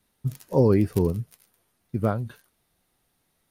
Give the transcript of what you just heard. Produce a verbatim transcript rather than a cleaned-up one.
oedd hwn, ifanc.